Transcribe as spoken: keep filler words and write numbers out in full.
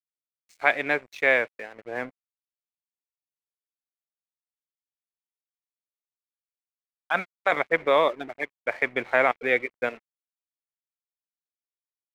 تستحق إنها تتشاف يعني فاهم؟ أنا باحب آه، أنا باحب باحب الحياة العملية جدًا.